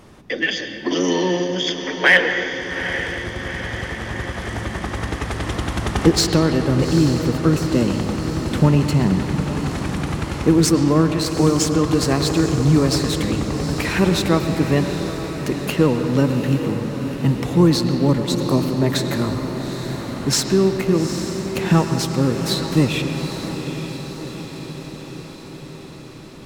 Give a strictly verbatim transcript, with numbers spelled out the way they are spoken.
In this blues planet. It started on the eve of Earth Day, twenty ten. It was the largest oil spill disaster in U S history, a catastrophic event that killed eleven people and poisoned the waters of the Gulf of Mexico. The spill killed countless birds, fish,